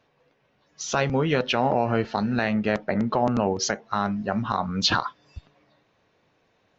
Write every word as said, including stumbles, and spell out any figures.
細妹約左我去粉嶺嘅丙江路食晏飲下午茶